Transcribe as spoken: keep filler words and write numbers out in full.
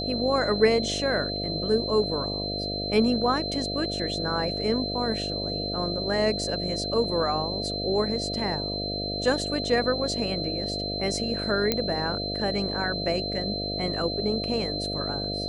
He wore a red shirt and blue overalls, and he wiped his butcher's knife impartially on the legs of his overalls or his towel, just whichever was handiest, as he hurried about cutting our bacon and opening cans for us.